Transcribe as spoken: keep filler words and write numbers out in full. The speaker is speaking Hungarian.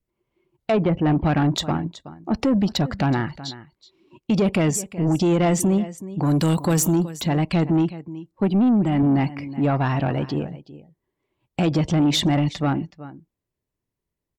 Egyetlen parancs van, a többi csak tanács. Igyekezz úgy érezni, gondolkozni, cselekedni, hogy mindennek javára legyél. Egyetlen ismeret van.